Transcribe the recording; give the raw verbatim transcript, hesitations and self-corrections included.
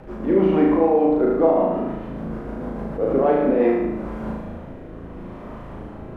Usually called a gun, but the right name